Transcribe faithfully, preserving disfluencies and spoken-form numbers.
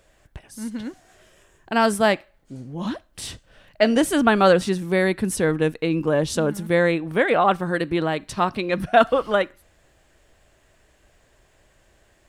pissed. Mm-hmm. And I was like, what? And this is my mother. She's very conservative English. So mm-hmm. it's very, very odd for her to be like talking about like